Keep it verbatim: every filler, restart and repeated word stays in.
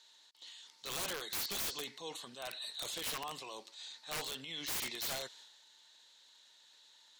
The letter, explicitly pulled from that official envelope, held the news she desired.